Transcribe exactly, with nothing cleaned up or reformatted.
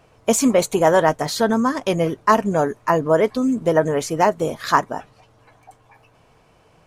Es investigadora taxónoma en el Arnold Arboretum de la Universidad de Harvard.